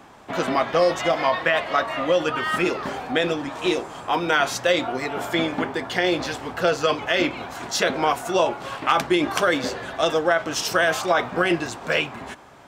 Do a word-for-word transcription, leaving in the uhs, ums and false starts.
Cause my dogs got my back like Cruella de Vil, mentally ill, I'm not stable, hit a fiend with the cane just because I'm able, check my flow, I've been crazy, other rappers trash like Brenda's baby.